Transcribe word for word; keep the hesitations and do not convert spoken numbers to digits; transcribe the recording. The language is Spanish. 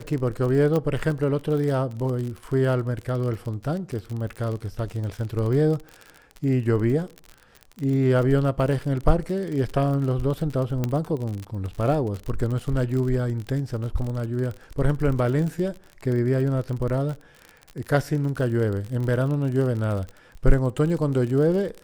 Aquí, porque Oviedo, por ejemplo, el otro día voy, fui al mercado del Fontán, que es un mercado que está aquí en el centro de Oviedo, y llovía, y había una pareja en el parque y estaban los dos sentados en un banco con, con los paraguas, porque no es una lluvia intensa, no es como una lluvia... Por ejemplo, en Valencia, que vivía ahí una temporada, eh, casi nunca llueve, en verano no llueve nada, pero en otoño cuando llueve